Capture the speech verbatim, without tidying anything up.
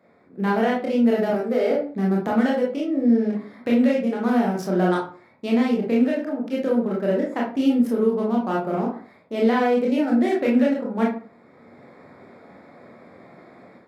நவராத்திரிங்கிறத வந்து நம்ம தமிழகத்தின் பெண்கள் தினமா சொல்லலாம். ஏன்னா இது பெண்களுக்கு முக்கியத்துவம் கொடுக்கறது, சக்தியின் சுரூபமா பார்க்குறோம். எல்லா இதுலேயும் வந்து பெண்களுக்கு மட்